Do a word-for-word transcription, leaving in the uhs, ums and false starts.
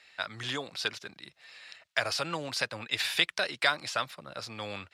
ja, million selvstændige. Er der så nogen, sat nogle effekter i gang i samfundet? Altså nogle